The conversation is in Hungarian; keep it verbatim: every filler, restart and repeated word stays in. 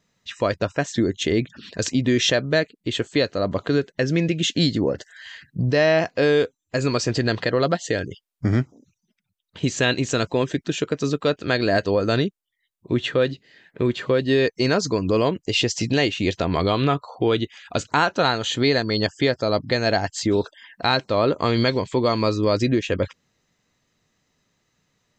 egyfajta feszültség az idősebbek és a fiatalabbak között, ez mindig is így volt. De ö, ez nem azt jelenti, hogy nem kell róla beszélni. Uh-huh. Hiszen, hiszen a konfliktusokat, azokat meg lehet oldani, úgyhogy, úgyhogy én azt gondolom, és ezt így le is írtam magamnak, hogy az általános vélemény a fiatalabb generációk által, ami meg van fogalmazva az idősebbek